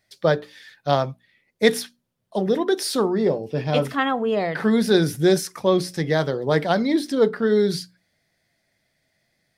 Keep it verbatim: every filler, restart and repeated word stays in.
But um, it's a little bit surreal to have. It's kind of weird. Cruises this close together. Like I'm used to a cruise